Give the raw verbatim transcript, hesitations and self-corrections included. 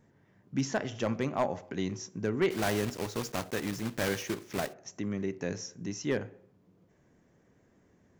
Besides jumping out of planes, the Red Lions also started using parachute flight simulators this year.